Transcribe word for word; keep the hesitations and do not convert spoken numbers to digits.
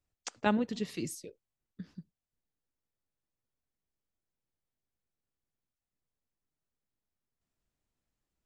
Tá muito difícil.